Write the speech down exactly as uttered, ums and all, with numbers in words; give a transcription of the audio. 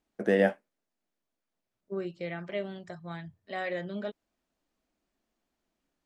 de allá? Uy, qué gran pregunta, Juan. La verdad nunca